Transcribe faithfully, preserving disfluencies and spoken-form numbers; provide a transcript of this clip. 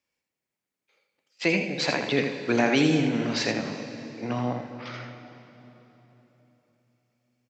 Sí, o sea, yo la vi, no sé, no